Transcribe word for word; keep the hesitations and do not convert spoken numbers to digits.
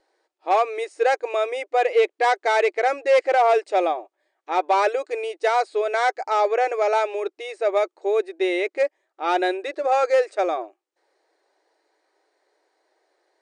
हम मिस्रक ममी पर एकटा कार्यक्रम देखि रहल छलहुँ आ बालुक नीचाँ सोनाक आवरणवला मूर्तिसभक खोज देखि आनन्दित भऽ गेल छलहुँ।